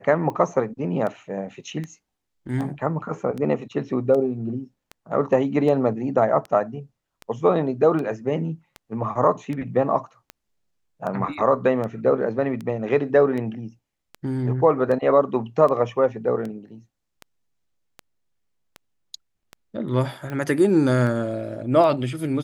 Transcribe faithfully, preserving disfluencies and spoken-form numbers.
كان مكسر الدنيا في في تشيلسي، يعني مم. كان مكسر الدنيا في تشيلسي والدوري الانجليزي. انا قلت هيجي ريال مدريد هيقطع الدنيا، خصوصا ان الدوري الاسباني المهارات فيه بتبان اكتر، يعني حقيقة. المهارات دايما في الدوري الاسباني بتبان غير الدوري الانجليزي. مم. القوة البدنية برضو بتطغى شوية في الدوري الانجليزي. يلا احنا محتاجين آه، نقعد نشوف الموسم